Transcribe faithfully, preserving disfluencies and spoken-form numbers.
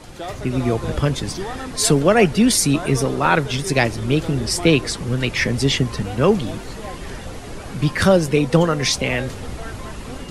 They leave you open to punches. So what I do see is a lot of jiu-jitsu guys making mistakes when they transition to no-gi because they don't understand